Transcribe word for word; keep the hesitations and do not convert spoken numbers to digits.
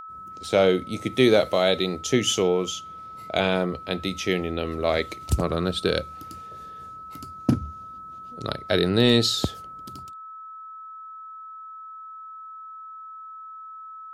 So you could do that by adding two saws um, and detuning them. Like, hold on, let's do it. Like adding this.